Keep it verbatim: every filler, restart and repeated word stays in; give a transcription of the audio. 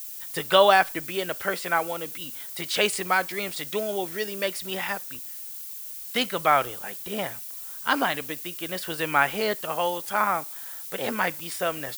to go after being the person I want to be, to chasing my dreams, to doing what really makes me happy. Think about it, like, damn, I might have been thinking this was in my head the whole time, but it might be something that's